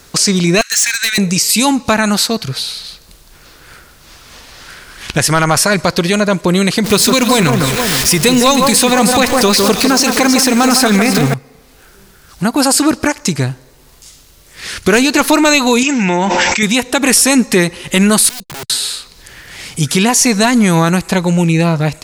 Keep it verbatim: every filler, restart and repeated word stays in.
posibilidad de ser de bendición para nosotros. La semana pasada el pastor Jonathan ponía un ejemplo súper bueno. Si tengo auto y sobran puestos, ¿por qué no acercar a mis hermanos al metro? Una cosa súper práctica. Pero hay otra forma de egoísmo que hoy día está presente en nosotros y que le hace daño a nuestra comunidad, a este